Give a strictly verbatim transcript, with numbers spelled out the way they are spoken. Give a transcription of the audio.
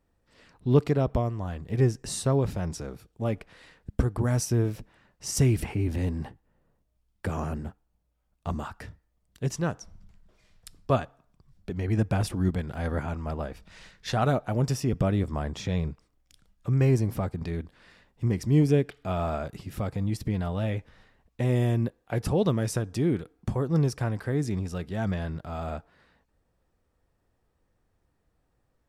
Look it up online. It is so offensive. Like, progressive, safe haven, gone amok. It's nuts. But, but maybe the best Reuben I ever had in my life. Shout out. I went to see a buddy of mine, Shane. Amazing fucking dude. He makes music. Uh, he fucking used to be in L A. And I told him, I said, dude, Portland is kind of crazy. And he's like, yeah, man. Uh,